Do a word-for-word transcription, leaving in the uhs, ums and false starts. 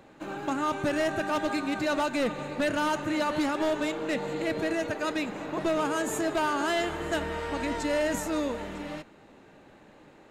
මහා පෙරේතකමකින් හිටියා වගේ මේ රාත්‍රියේ අපි හැමෝම ඉන්නේ ඒ පෙරේතකමින් ඔබ වහන්සේව අහන්න මගේ ජේසු